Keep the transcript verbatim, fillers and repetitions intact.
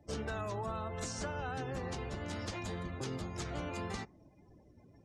No upside.